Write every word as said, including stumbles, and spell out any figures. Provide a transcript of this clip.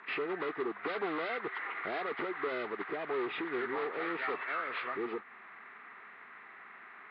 Single making a double leg and a takedown for the Cowboys senior. Will Harris is a